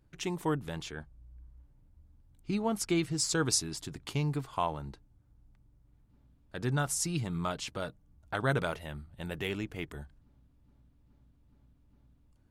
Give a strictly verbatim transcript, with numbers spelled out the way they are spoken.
searching for adventure. He once gave his services to the King of Holland. I did not see him much, but I read about him in the daily paper.